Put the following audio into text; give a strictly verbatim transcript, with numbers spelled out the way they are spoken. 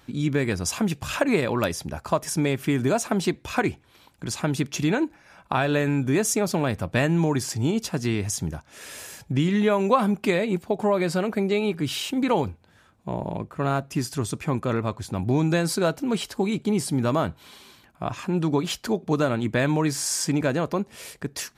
이백에서 삼십팔 위에 올라 있습니다. 커티스 메이필드가 삼십팔 위. 그리고 삼십칠 위는 아일랜드의 싱어송라이터 벤 모리슨이 차지했습니다. 닐 영과 함께 이 포크록에서는 굉장히 그 신비로운 어, 그런 아티스트로서 평가를 받고 있습니다. 문댄스 같은 뭐 히트곡이 있긴 있습니다만 아, 한두 곡이 히트곡보다는 이 벤 모리슨이 가진 어떤 그 특